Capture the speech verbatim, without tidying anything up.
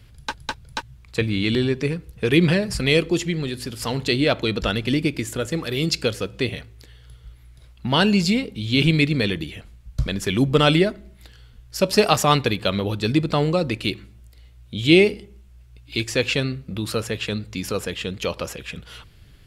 चलिए ये ले लेते हैं। रिम है, स्नेयर, कुछ भी, मुझे सिर्फ साउंड चाहिए आपको ये बताने के लिए कि किस तरह से हम अरेंज कर सकते हैं। मान लीजिए यही मेरी मेलोडी है, मैंने इसे लूप बना लिया। सबसे आसान तरीका मैं बहुत जल्दी बताऊंगा। देखिए ये एक सेक्शन, दूसरा सेक्शन, तीसरा सेक्शन, चौथा सेक्शन,